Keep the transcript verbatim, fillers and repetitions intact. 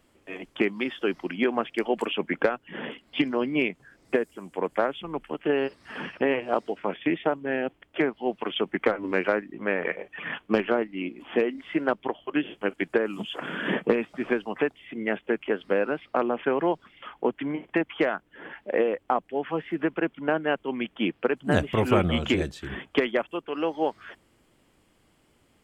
και εμείς στο Υπουργείο μας και εγώ προσωπικά κοινωνεί τέτοιων προτάσεων, οπότε ε, αποφασίσαμε και εγώ προσωπικά με μεγάλη, με μεγάλη θέληση να προχωρήσουμε επιτέλους ε, στη θεσμοθέτηση μιας τέτοιας μέρας, αλλά θεωρώ ότι μια τέτοια ε, απόφαση δεν πρέπει να είναι ατομική, πρέπει να ναι, είναι συλλογική. Και γι' αυτό το λόγο